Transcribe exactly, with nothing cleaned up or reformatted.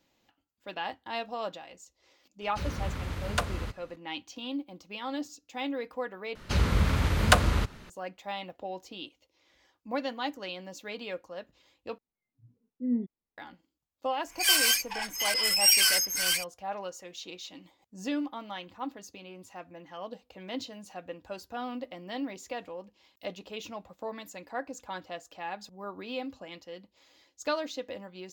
For that, I apologize. The office has been closed due to covid nineteen, and to be honest, trying to record a radio is like trying to pull teeth. More than likely, in this radio clip, you'll... Mm. The last couple weeks have been slightly hectic at the Sand Hills Cattle Association. Zoom online conference meetings have been held, conventions have been postponed and then rescheduled, educational performance and carcass contest calves were re-implanted, scholarship interviews